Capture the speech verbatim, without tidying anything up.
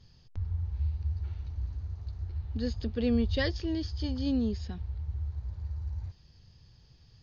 Достопримечательности Дениса.